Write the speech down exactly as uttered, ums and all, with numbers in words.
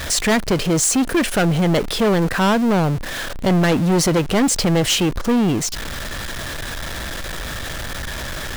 extracted his secret from him at Killancodlem, and might use it against him if she pleased.